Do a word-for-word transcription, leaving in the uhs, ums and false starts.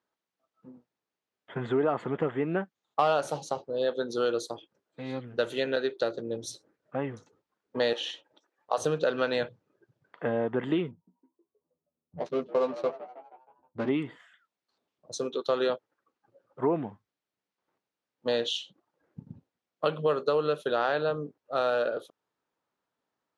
فنزويلا عاصمتها فيينا؟ آه لأ صح، صح، هي فنزويلا صح. إيه يا ابني؟ ده فيينا دي بتاعة النمسا. أيوه. ماشي. عاصمة ألمانيا؟ آآ برلين. عاصمة فرنسا؟ باريس. عاصمة إيطاليا؟ روما. ماشي. أكبر دولة في العالم آآ ف